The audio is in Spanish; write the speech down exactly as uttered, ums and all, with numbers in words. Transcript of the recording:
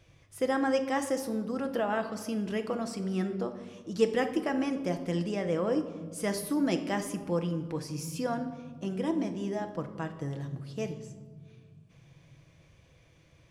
Ser ama de casa es un duro trabajo sin reconocimiento y que prácticamente hasta el día de hoy se asume casi por imposición en gran medida por parte de las mujeres.